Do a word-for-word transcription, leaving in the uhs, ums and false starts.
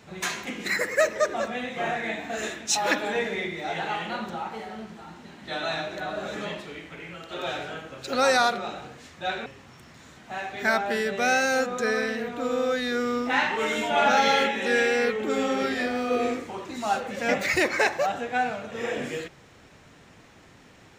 चलो यार happy birthday to you, birthday to you,